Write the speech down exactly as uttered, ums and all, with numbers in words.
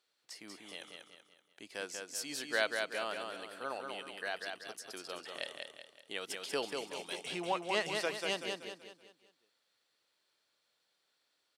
to him. Because Caesar grabs a gun, and then the colonel immediately grabs it and puts it to his own head. You know, it's a kill me moment. He won. He's like,